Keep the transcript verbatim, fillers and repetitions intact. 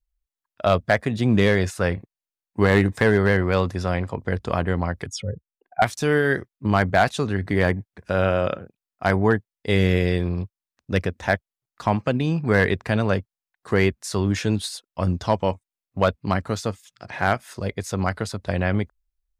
uh, packaging there is like very, very, very well designed compared to other markets, right? After my bachelor degree, I, uh, I worked in like a tech company where it kind of like create solutions on top of what Microsoft have. Like it's a Microsoft Dynamics